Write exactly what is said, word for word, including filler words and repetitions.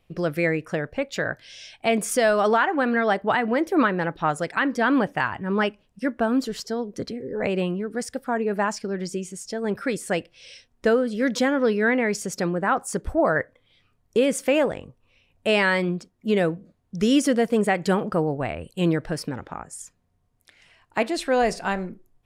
a very clear picture. And so a lot of women are like, well, I went through my menopause. Like, I'm done with that. And I'm like, your bones are still deteriorating. Your risk of cardiovascular disease is still increased. Like those, your genital urinary system without support is failing. And, you know, these are the things that don't go away in your postmenopause. I just realized I'm